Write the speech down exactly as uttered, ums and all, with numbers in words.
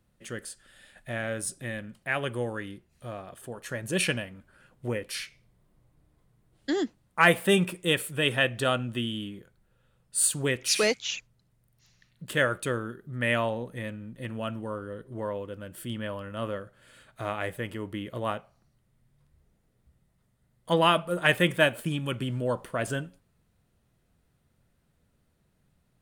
Matrix as an allegory uh, for transitioning, which mm. I think if they had done the switch, switch. character male in, in one wor- world and then female in another, uh, I think it would be a lot, a lot, I think that theme would be more present.